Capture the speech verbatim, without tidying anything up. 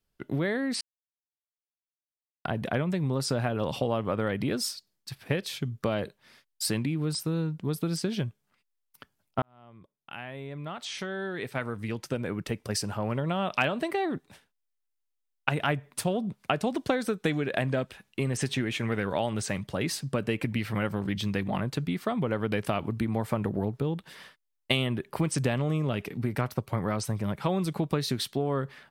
where's I, I don't think Melissa had a whole lot of other ideas to pitch, but Cindy was the was the decision. Um, I am not sure if I revealed to them it would take place in Hoenn or not. I don't think I. I, I told I told the players that they would end up in a situation where they were all in the same place, but they could be from whatever region they wanted to be from, whatever they thought would be more fun to world build. And coincidentally, like we got to the point where I was thinking like Hoenn's a cool place to explore.